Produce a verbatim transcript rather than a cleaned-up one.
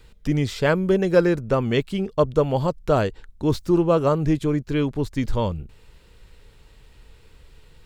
তিনি শ্যাম বেনেগালের the making of the মহাত্মায় Kasturba Gandhi চরিত্রে উপস্থিত হন।